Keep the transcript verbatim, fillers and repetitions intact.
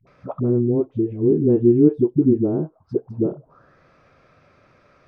Euh, moi que j'ai joué, bah, j'ai joué surtout l'hiver, cet hiver.